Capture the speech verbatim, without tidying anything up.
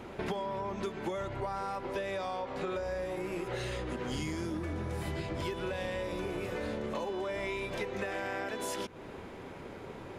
Born to work while they all play, and you, you lay awake at night and